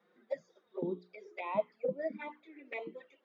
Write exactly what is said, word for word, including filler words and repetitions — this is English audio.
This approach is that you will have to remember to